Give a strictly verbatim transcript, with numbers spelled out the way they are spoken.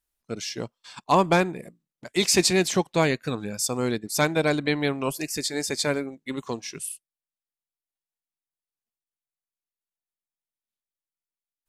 karışıyor. Ama ben e, ilk seçeneğe çok daha yakınım ya. Sana öyle diyeyim. Sen de herhalde benim yerimde olsun ilk seçeneği seçer gibi konuşuyorsun.